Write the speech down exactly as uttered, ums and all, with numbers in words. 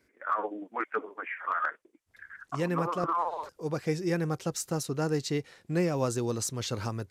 او موږ مشوره یعنی مطلب او بخیر یعنی مطلب ستاسو دا دی چې نه یوازې ولسمشر حامد